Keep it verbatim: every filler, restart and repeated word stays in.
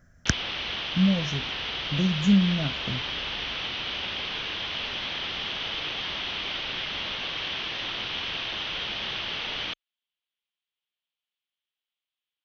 Может. Да иди нахуй.